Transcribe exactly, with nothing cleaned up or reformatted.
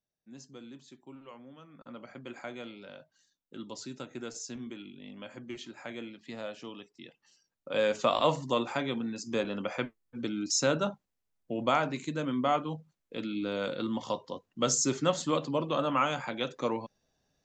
بالنسبة للبس كله عموما أنا بحب الحاجة ال- البسيطة كده، السيمبل، يعني ما بحبش الحاجة اللي فيها شغل كتير. آه، فأفضل حاجة بالنسبة لي أنا بحب السادة، وبعد كده من بعده ال- المخطط. بس في نفس الوقت برضو أنا معايا حاجات كروهة.